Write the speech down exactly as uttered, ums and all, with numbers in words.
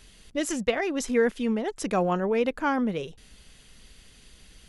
Missus Berry was here a few minutes ago on her way to Carmody.